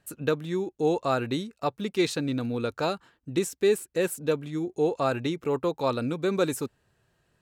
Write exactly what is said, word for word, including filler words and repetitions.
S W O R D ಅಪ್ಲಿಕೇಶನ್ನಿನ ಮೂಲಕ DSpace S W O R D protocol ಅನ್ನು ಬೆಂಬಲಿಸುತ್ತದೆ.